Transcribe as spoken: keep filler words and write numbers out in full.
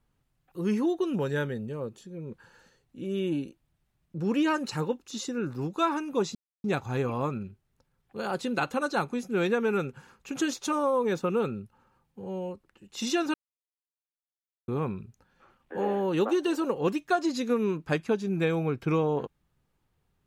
의혹은 뭐냐면요. 지금 이 무리한 작업 지시를 누가 한 것이냐 과연 지금 나타나지 않고 있습니다. 왜냐하면은 춘천시청에서는 어, 지시한 사람 어, 여기에 대해서는 어디까지 지금 밝혀진 내용을 들어